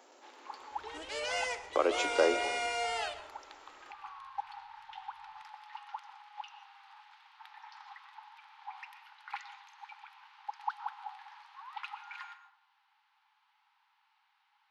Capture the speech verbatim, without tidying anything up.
Прочитай.